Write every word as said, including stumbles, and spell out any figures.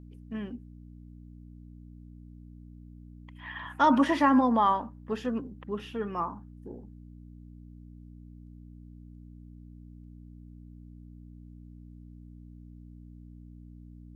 嗯，啊，不是沙漠猫，不是不是猫，不，